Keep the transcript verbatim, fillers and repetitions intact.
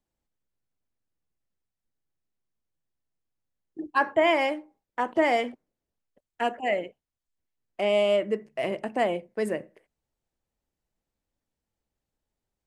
Até é, até é, até é. É, de- é, até é, pois é.